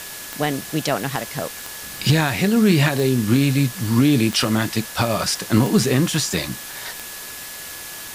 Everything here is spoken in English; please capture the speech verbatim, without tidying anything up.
when we don't know how to cope? Yeah, Hillary had a really, really traumatic past. And what was interesting